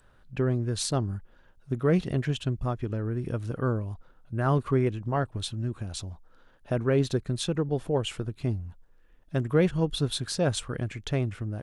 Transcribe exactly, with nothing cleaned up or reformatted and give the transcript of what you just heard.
During this summer, the great interest and popularity of the Earl, now created Marquis of Newcastle, had raised a considerable force for the king, and great hopes of success were entertained from that